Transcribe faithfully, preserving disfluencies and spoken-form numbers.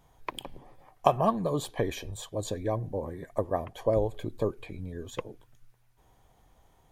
Among those patients was a young boy around twelve to thirteen years old.